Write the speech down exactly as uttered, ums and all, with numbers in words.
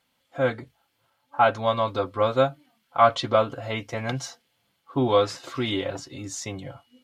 Hugh had one older brother, Archibald A. Tennant, who was three years his senior.